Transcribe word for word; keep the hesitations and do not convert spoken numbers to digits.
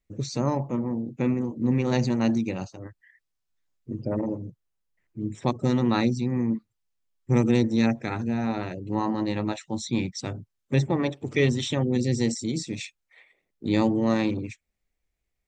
discussão para não, pra não não me lesionar de graça, né? Então, focando mais em progredir a carga de uma maneira mais consciente, sabe? Principalmente porque existem alguns exercícios e algumas,